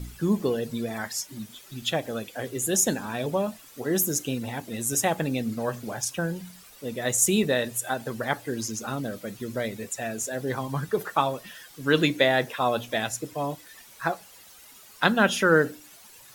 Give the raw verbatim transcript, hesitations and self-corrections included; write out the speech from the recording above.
Google it, you ask, you, you check it, like, is this in Iowa? Where is this game happening? Is this happening in Northwestern? Like, I see that it's, uh, the Raptors is on there, but you're right. It has every hallmark of college, really bad college basketball. How, I'm not sure